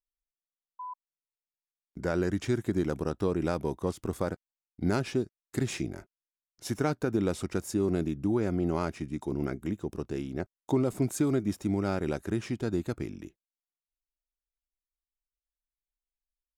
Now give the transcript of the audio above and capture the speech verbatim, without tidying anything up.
Dalle ricerche dei laboratori Labo Cosprofar nasce Crescina. Si tratta dell'associazione di due amminoacidi con una glicoproteina con la funzione di stimolare la crescita dei capelli.